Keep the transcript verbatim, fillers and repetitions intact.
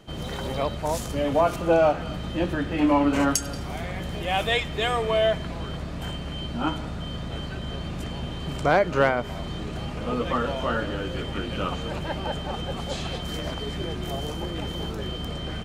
Can you help, Paul? Okay, watch the entry team over there. Yeah, they, they're aware. Huh? Backdraft. Oh, the fire, fire guys get pretty tough.